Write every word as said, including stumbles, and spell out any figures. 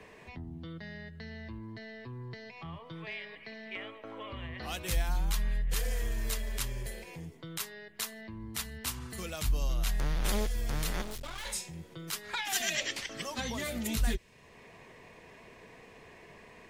Olha, collabore. What? Hey!